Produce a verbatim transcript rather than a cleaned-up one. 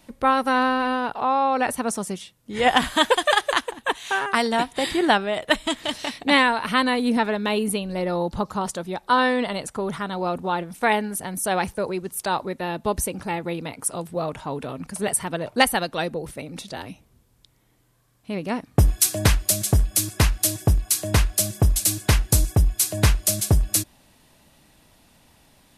Brother, oh, let's have a sausage. Yeah. I love that you love it. Now, Hannah, you have an amazing little podcast of your own, and it's called Hannah Worldwide and Friends. And so I thought we would start with a Bob Sinclair remix of World Hold On, because let's have a let's have a global theme today. Here we go.